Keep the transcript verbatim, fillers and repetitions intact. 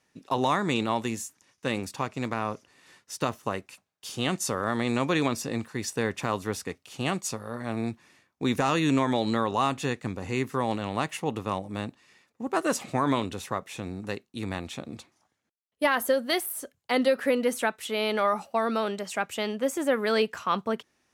alarming, all these things, talking about stuff like cancer. I mean, nobody wants to increase their child's risk of cancer, and we value normal neurologic and behavioral and intellectual development. What about this hormone disruption that you mentioned? Yeah, so this endocrine disruption or hormone disruption, this is a really complicated